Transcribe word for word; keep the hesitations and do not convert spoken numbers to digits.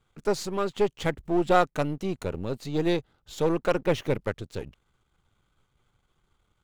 بھارتس منٛز چھےٚ چھٹھ پوٗزا کنتی کٔرمٕژ ییٚلہِ صۄلکَرکشَر پٮ۪ٹھٕ ژٔج۔